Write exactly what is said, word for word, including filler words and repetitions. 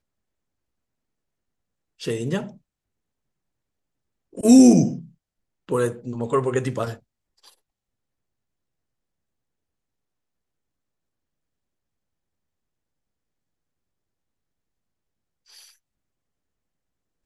¿Sedinja? ¡Uh! Por el- no me acuerdo por qué tipaje.